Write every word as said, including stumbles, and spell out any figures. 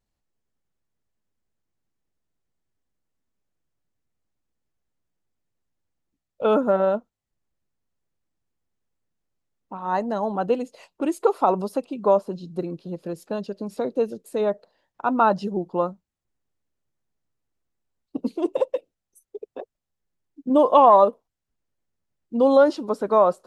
Aham. Ai, não, uma delícia. Por isso que eu falo, você que gosta de drink refrescante, eu tenho certeza que você ia amar de rúcula. No, ó, no lanche você gosta?